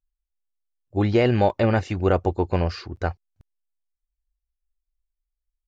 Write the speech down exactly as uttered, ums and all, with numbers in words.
Guglielmo è una figura poco conosciuta.